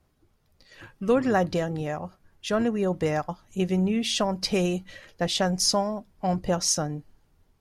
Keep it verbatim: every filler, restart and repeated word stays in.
Lors de la dernière, Jean-Louis Aubert est venu chanter la chanson en personne.